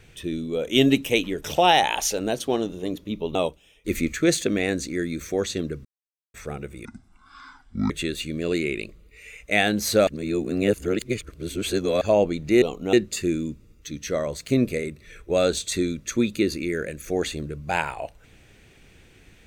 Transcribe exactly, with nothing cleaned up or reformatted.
to uh, indicate your class, and that's one of the things people know. If you twist a man's ear, you force him to bow in front of you, which is humiliating. And so, all we did to to Charles Kincaid was to tweak his ear and force him to bow.